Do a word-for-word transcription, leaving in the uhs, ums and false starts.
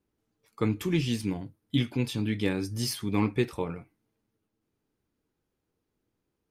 Comme tous les gisements, il contient du gaz dissous dans le pétrole.